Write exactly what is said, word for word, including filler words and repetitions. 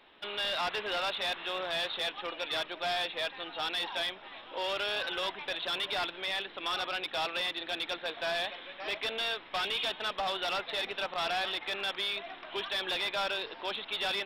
आधे से ज़्यादा शहर जो है शहर छोड़कर जा चुका है, शहर सुनसान है इस टाइम और लोग परेशानी की हालत में हैं, सामान अपना निकाल रहे हैं जिनका निकल सकता है, लेकिन पानी का इतना बहाव ज़्यादा शहर की तरफ आ रहा है, लेकिन अभी कुछ टाइम लगेगा और कोशिश की जा रही है